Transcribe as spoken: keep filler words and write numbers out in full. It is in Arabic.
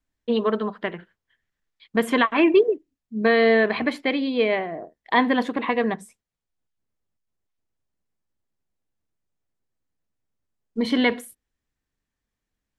تاني برضو مختلف. بس في العادي ب- بحب اشتري، آه، انزل اشوف الحاجه بنفسي. مش اللبس.